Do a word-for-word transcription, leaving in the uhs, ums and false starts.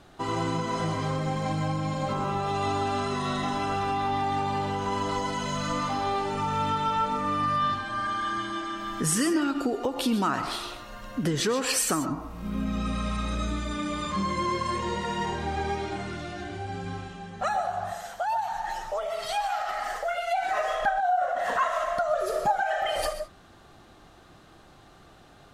Zâna cu ochii mari, de George Sand.